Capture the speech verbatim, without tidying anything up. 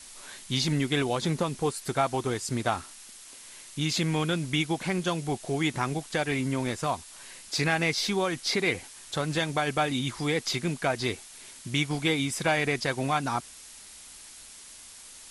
이십육 일 워싱턴 포스트가 보도했습니다. 이 신문은 미국 행정부 고위 당국자를 인용해서 지난해 시월 칠일 전쟁 발발 이후에 지금까지 미국에 이스라엘에 제공한